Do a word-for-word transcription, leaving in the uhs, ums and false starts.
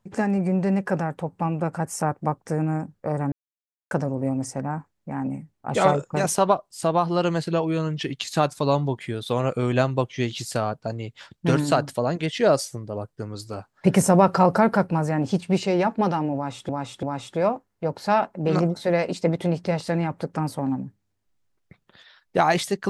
Yani günde ne kadar toplamda kaç saat baktığını öğrenmek kadar oluyor mesela. Yani aşağı Ya ya yukarı. sabah sabahları mesela uyanınca iki saat falan bakıyor. Sonra öğlen bakıyor iki saat. Hani dört Hmm. saat falan geçiyor aslında baktığımızda. Peki sabah kalkar kalkmaz yani hiçbir şey yapmadan mı başlıyor, başlıyor, başlıyor? Yoksa belli bir süre işte bütün ihtiyaçlarını yaptıktan sonra mı? Ya işte